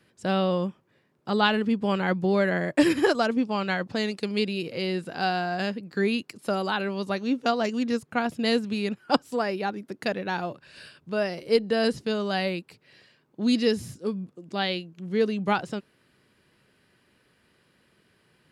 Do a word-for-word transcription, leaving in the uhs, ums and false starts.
So a lot of the people on our board are, a lot of people on our planning committee is uh, Greek. So a lot of it was like, we felt like we just crossed Nesby. And I was like, y'all need to cut it out. But it does feel like we just like really brought some